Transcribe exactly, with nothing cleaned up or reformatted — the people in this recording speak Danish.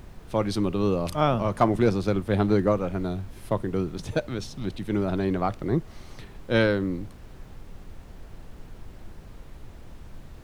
For ligesom at, du ved, at, ah. at kamuflere sig selv, for han ved godt, at han er fucking død, hvis, er, hvis, hvis de finder ud af, at han er en af vagterne, ikke? Øhm.